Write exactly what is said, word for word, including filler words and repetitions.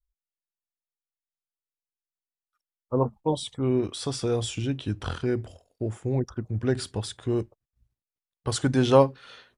Alors, je pense que ça, c'est un sujet qui est très profond et très complexe parce que, parce que déjà,